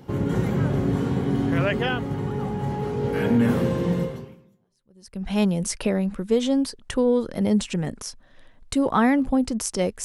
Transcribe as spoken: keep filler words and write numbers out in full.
Here they come. And now. With his companions carrying provisions, tools, and instruments. Two iron-pointed sticks